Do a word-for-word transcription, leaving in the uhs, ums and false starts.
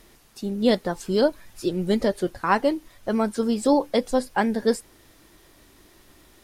prädestiniert dafür, sie im Winter zu tragen, wenn man sowieso etwas anderes